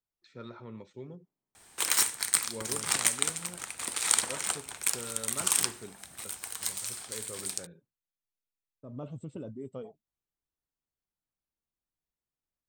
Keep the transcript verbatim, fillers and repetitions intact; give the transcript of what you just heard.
فيها اللحمة المفرومة وأرُش عليها رشة ملح وفلفل بس، ما باحطش أي توابل تانية. طب ملح وفلفل قد ايه طيب؟